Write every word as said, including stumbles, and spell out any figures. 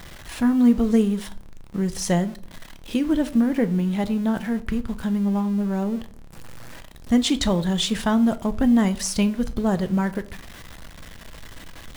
firmly believe," Ruth said, "he would have murdered me had he not heard people coming along the road." Then she told how she found the open knife stained with blood at Margaret